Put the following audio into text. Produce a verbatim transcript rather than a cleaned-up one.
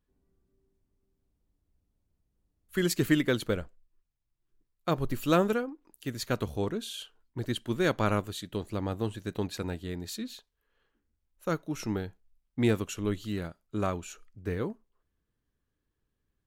Φίλες και φίλοι, καλησπέρα. Από τη Φλάνδρα και τις κάτω χώρες, με τη σπουδαία παράδοση των θλαμαδών συνθετών της αναγέννησης, θα ακούσουμε μία δοξολογία Laus Deo,